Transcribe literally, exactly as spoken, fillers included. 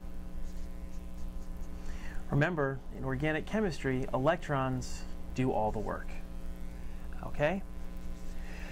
Remember, in organic chemistry, electrons do all the work. Okay?